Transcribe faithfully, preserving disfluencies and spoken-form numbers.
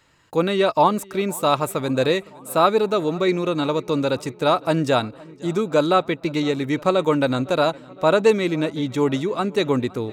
ಕೊನೆಯ on screen ಸಾಹಸವೆಂದರೆ ಸಾವಿರದ ಒಂಬೈನೂರ ನಲವತ್ತೊಂದರ ಚಿತ್ರ ಅಂಜಾನ್, ಇದು ಗಲ್ಲಾಪೆಟ್ಟಿಗೆಯಲ್ಲಿ ವಿಫಲಗೊಂಡ ನಂತರ ಪರದೆ ಮೇಲಿನ ಈ ಜೋಡಿಯು ಅಂತ್ಯಗೊಂಡಿತು.